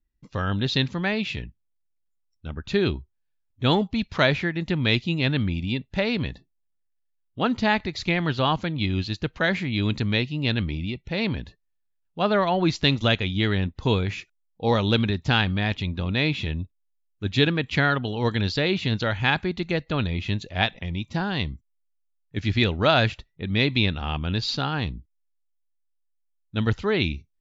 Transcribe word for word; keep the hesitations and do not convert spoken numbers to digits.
confirm this information. Number two, don't be pressured into making an immediate payment. One tactic scammers often use is to pressure you into making an immediate payment. While there are always things like a year-end push or a limited-time matching donation, legitimate charitable organizations are happy to get donations at any time. If you feel rushed, it may be an ominous sign. Number three,